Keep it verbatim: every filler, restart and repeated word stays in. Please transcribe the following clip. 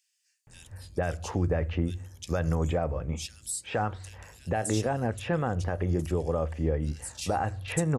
در کودکی و نوجوانی. شمس دقیقاً از چه منطقه جغرافیایی و از چه